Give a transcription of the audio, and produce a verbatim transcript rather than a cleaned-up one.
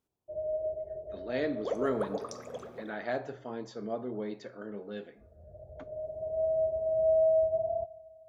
The land was ruined, and I had to find some other way to earn a living.